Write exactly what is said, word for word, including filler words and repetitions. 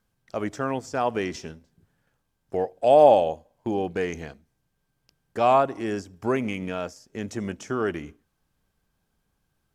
of eternal salvation for all who obey him. God is bringing us into maturity.